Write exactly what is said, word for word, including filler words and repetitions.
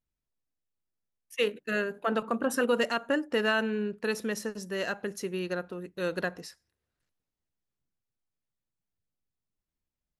Sí, eh, cuando compras algo de Apple te dan tres meses de Apple T V gratu- eh, gratis.